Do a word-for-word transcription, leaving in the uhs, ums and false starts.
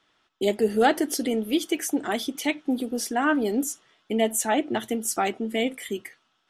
Er gehörte zu den wichtigsten Architekten Jugoslawiens in der Zeit nach dem Zweiten Weltkrieg.